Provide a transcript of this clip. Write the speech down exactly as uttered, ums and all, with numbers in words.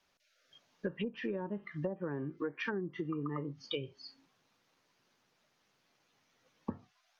The patriotic veteran returned to the United States.